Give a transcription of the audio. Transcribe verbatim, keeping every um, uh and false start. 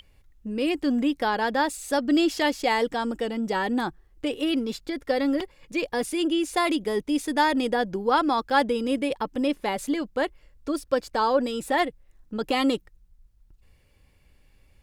में तुं'दी कारा दा सभनें शा शैल कम्म करन जा 'रना आं ते एह् निश्चत करङ जे असें गी साढ़ी गलती सधारने दा दूआ मौका देने दे अपने फैसले उप्पर तुस पछताओ नेईं, सर! मैकेनिक